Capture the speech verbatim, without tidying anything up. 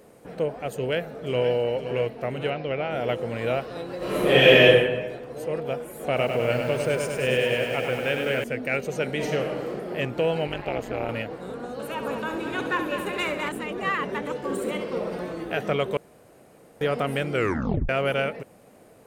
A su vez lo, lo estamos llevando, ¿verdad?, a la comunidad eh, sorda para poder entonces eh, atenderlo y acercar esos servicios en todo momento a la ciudadanía. O sea, pues a los niños también se les da señas hasta los conciertos. Hasta los conciertos también de ver